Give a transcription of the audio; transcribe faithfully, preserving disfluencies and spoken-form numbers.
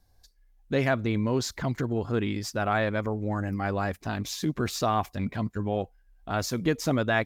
They have the most comfortable hoodies that I have ever worn in my lifetime. Super soft and comfortable. Uh, so get some of that